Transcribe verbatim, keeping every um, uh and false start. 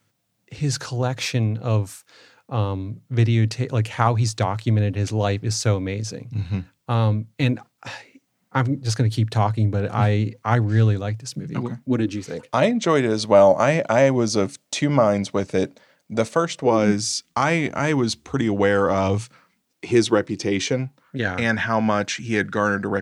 his collection of um, videotape, like how he's documented his life is so amazing. Mm-hmm. Um, and I'm just going to keep talking, but I, I really like this movie. Okay. What, what did you think? I enjoyed it as well. I, I was of two minds with it. The first was I, I was pretty aware of his reputation yeah. and how much he had garnered a